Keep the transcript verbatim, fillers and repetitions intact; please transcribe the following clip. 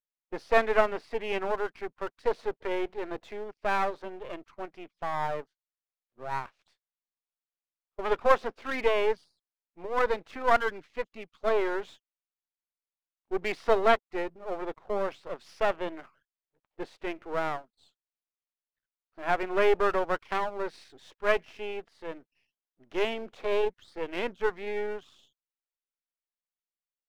descended on the city in order to participate in the two thousand twenty-five draft. Over the course of three days, more than two hundred fifty players would be selected over the course of seven distinct rounds. And having labored over countless spreadsheets and game tapes and interviews,